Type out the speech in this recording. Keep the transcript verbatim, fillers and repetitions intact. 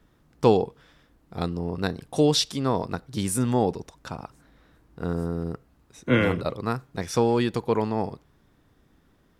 とあの何公式のなんかギズモードとかうーん、うん、なんだろうな、なんかそういうところの